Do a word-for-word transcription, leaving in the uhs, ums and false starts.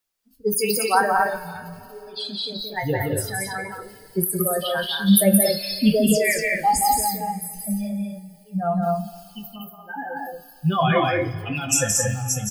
Because there's a lot of relationships that yeah, yeah. start out with physical attractions. Like, like you guys are best friends, and then, you know, you fall in love. No, I, I, I'm not saying, I'm not saying